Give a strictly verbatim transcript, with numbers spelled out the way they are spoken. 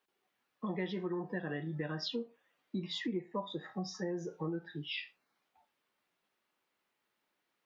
Engagé volontaire à la Libération, il suit les forces françaises en Autriche.